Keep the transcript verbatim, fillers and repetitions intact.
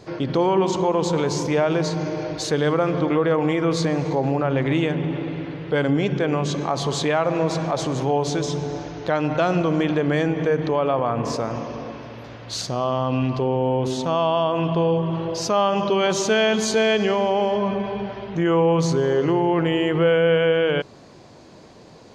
y todos los coros celestiales celebran tu gloria unidos en común alegría. Permítenos asociarnos a sus voces, cantando humildemente tu alabanza. Santo, santo, santo es el Señor, Dios del universo.